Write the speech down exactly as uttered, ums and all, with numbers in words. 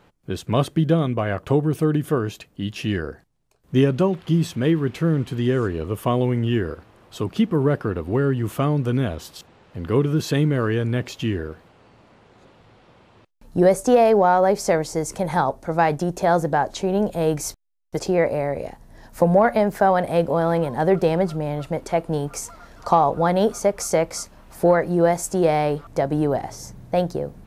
This must be done by October thirty-first each year. The adult geese may return to the area the following year, so keep a record of where you found the nests and go to the same area next year. U S D A Wildlife Services can help provide details about treating eggs to your area. For more info on egg oiling and other damage management techniques, call one eight six six, four U S D A W S. Thank you.